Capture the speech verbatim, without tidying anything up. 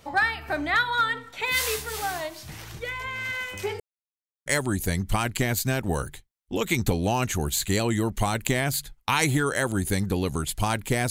All right, from now on, candy for lunch. Yay! Everything Podcast Network. Looking to launch or scale your podcast? I Hear Everything delivers podcast